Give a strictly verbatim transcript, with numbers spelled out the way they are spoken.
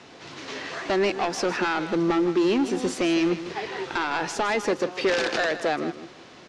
Then they also have the mung beans. It's the same uh, size, so it's a pure, or it's um,